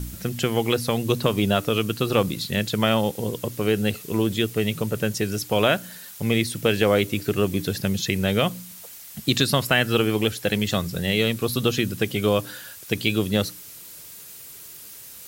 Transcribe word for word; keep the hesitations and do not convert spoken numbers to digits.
tym, czy w ogóle są gotowi na to, żeby to zrobić, nie? Czy mają odpowiednich ludzi, odpowiednie kompetencje w zespole, bo mieli super dział I T, który robił coś tam jeszcze innego i czy są w stanie to zrobić w ogóle w cztery miesiące, nie? I oni po prostu doszli do takiego, do takiego wniosku,